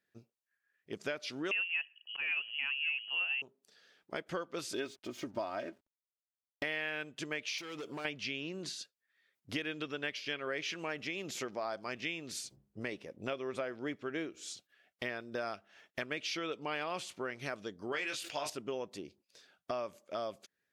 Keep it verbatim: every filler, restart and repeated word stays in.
If that's real, my purpose is to survive and to make sure that my genes get into the next generation. My genes survive. My genes make it. In other words, I reproduce and uh, and make sure that my offspring have the greatest possibility of of